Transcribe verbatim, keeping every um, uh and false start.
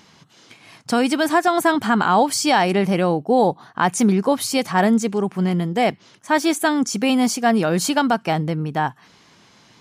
저희 집은 사정상 밤 아홉 시에 아이를 데려오고 아침 일곱 시에 다른 집으로 보냈는데 사실상 집에 있는 시간이 열 시간밖에 안 됩니다.